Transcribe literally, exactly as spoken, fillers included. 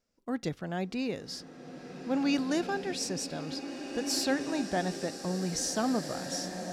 or different ideas. When we live under systems that certainly benefit only some of us,